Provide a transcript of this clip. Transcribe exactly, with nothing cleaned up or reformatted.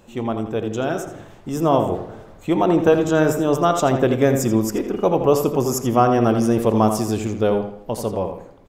Human Intelligence. I znowu, Human Intelligence nie oznacza inteligencji ludzkiej, tylko po prostu pozyskiwanie, analizę informacji ze źródeł osobowych.